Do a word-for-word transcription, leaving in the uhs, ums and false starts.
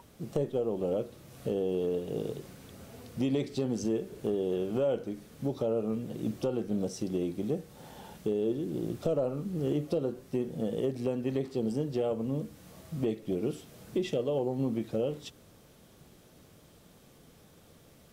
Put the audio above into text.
Tekrar olarak e, dilekçemizi e, verdik. Bu kararın iptal edilmesiyle ilgili. E, kararın iptal etti, edilen dilekçemizin cevabını bekliyoruz. İnşallah olumlu bir karar çıkar.